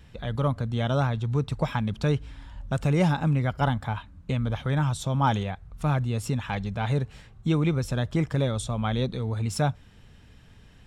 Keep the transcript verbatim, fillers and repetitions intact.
ay garoonka diyaaradaha Djibouti ku xanibtay la taliyaha amniga qaranka ee madaxweynaha Soomaaliya Fahad Yaasiin Xaaji Daahir iyo waliba saraakiil kale oo Soomaaliyeed oo wehelisa